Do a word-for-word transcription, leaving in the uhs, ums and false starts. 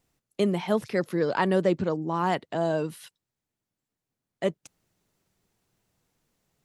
in the healthcare field, I know they put a lot of a